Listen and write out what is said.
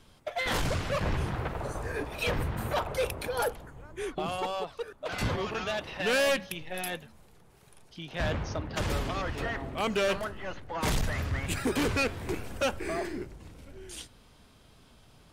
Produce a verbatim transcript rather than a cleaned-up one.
You fucking cunt! Oh, open that head. He had, he had some type of. Oh shit! I'm dead. Someone just blackbanged me. Oh.